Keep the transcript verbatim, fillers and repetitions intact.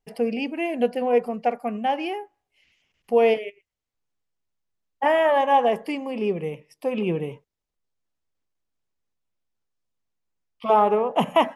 estoy libre, no tengo que contar con nadie, pues nada, nada, estoy muy libre, estoy libre. Claro.